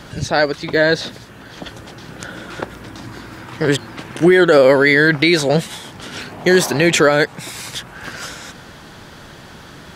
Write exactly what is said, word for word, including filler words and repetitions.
inside with you guys. Here's weirdo over here, Diesel. Here's the new truck.